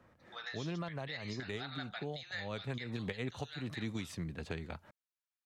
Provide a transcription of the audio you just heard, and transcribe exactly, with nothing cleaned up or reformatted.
오늘만 날이 아니고 내일도 있고 어, 에프엠 댕진 매일 커피를 드리고 있습니다. 저희가.